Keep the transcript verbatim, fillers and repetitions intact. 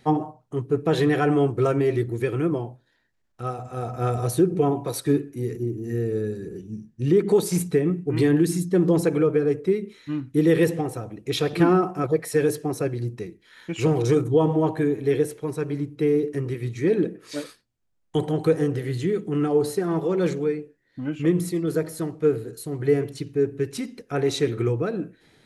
on ne peut pas généralement blâmer les gouvernements à, à- à- à ce point parce que euh, l'écosystème ou bien Hmm, le système dans sa globalité, hmm, il est responsable et chacun hmm, avec ses responsabilités. c'est sûr. Genre, je vois moi que les responsabilités individuelles, Ouais, en tant qu'individu, on a aussi un rôle à jouer. bien sûr. Même si nos actions peuvent sembler un petit peu petites à l'échelle globale,